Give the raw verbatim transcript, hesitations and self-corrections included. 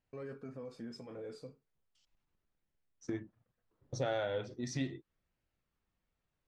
No lo había pensado así de esa manera eso. Sí. O sea, y sí,